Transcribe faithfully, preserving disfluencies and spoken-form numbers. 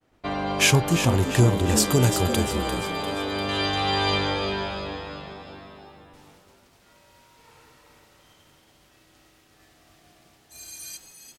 Chanté par les chœurs de la Schola Cantorum.